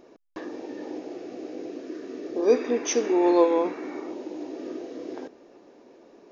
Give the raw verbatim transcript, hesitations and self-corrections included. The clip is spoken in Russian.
выключи голову